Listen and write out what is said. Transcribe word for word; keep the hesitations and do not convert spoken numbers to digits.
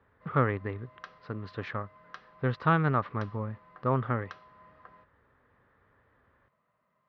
Hurry, David, said Mister Sharp. There's time enough, my boy. Don't hurry.